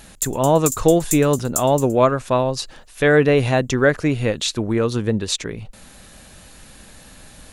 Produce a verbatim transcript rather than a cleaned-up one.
To all the coal fields and all the waterfalls, Faraday had directly hitched the wheels of industry.